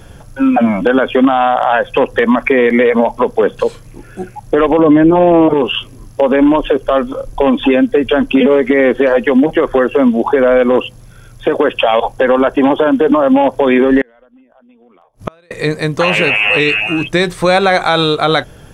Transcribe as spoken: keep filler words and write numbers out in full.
en relación a, a estos temas que le hemos propuesto. Pero por lo menos podemos estar conscientes y tranquilos de que se ha hecho mucho esfuerzo en búsqueda de los secuestrados, pero lastimosamente no hemos podido llegar a, ni, a ningún lado. Padre, entonces, eh, usted fue a la, a, a la